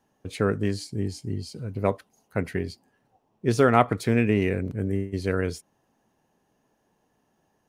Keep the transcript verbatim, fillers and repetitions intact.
mature these these these uh, developed countries. Is there an opportunity in, in these areas